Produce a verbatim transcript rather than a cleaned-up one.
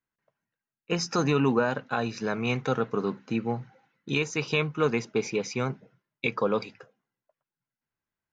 Esto dio lugar a aislamiento reproductivo y es ejemplo de especiación ecológica.